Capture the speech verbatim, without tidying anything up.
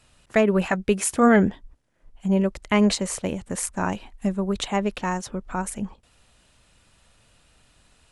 Afraid we have big storm." And he looked anxiously at the sky, over which heavy clouds were passing.